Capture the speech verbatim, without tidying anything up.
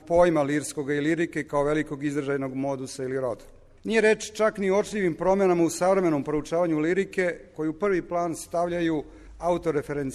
pojma lirskoga i lirike kao velikog izražajnog modusa ili roda. Nije reč čak ni o očljivim promjenama u savremenom proučavanju lirike, koju u prvi plan stavljaju autoreferencijalizam